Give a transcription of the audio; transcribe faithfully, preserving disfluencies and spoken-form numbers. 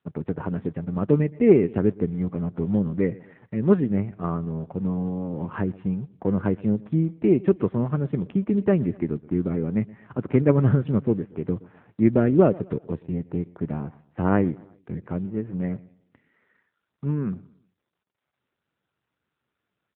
あとちょっと話をちゃんとまとめて喋ってみようかなと思うので、えもしね、あの、この配信、この配信を聞いて、ちょっとその話も聞いてみたいんですけどっていう場合はね、あと、けん玉の話もそうですけど、いう場合はちょっと教えてください。という感じですね。うん。